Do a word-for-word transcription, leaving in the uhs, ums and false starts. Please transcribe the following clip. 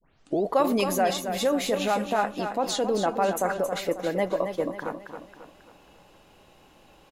Pułkownik zaś wziął sierżanta i podszedł na palcach do oświetlonego okienka.